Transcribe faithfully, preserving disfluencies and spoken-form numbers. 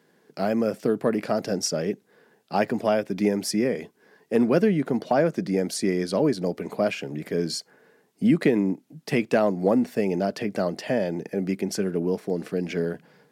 I'm a third-party content site. I comply with the D M C A. And whether you comply with the D M C A is always an open question, because you can take down one thing and not take down ten and be considered a willful infringer